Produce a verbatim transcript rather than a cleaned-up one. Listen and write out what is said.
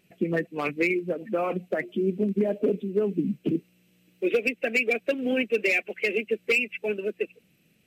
aqui mais uma vez, adoro estar aqui. Bom dia a todos os ouvintes. Os ouvintes também gostam muito dela, porque a gente sente quando você